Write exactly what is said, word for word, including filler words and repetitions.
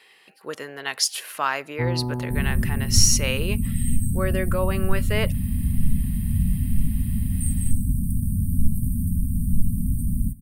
within the next five years, but they're gonna kind of say where they're going with it.